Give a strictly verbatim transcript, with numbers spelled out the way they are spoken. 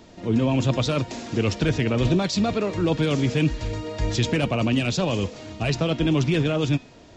Hoy no vamos a pasar de los trece grados de máxima, pero lo peor, dicen, se espera para mañana sábado. A esta hora tenemos diez grados en...